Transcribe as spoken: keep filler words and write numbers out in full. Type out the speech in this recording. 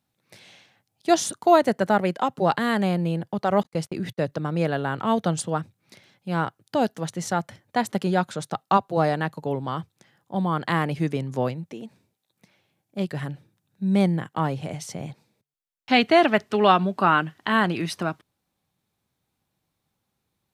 Jos koet, että tarvit apua ääneen, niin ota rohkeasti yhteyttä, mä mielellään autan sua. Ja toivottavasti saat tästäkin jaksosta apua ja näkökulmaa omaan äänihyvinvointiin. Eiköhän mennä aiheeseen. Hei, tervetuloa mukaan Ääniystävä